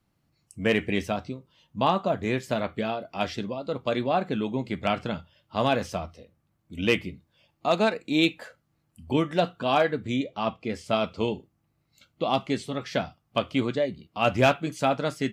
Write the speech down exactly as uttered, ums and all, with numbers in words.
मेरे प्रिय साथियों, मां का ढेर सारा प्यार, आशीर्वाद और परिवार के लोगों की प्रार्थना हमारे साथ है। लेकिन अगर एक गुड लक कार्ड भी आपके साथ हो तो आपकी सुरक्षा पक्की हो जाएगी। आध्यात्मिक साधना से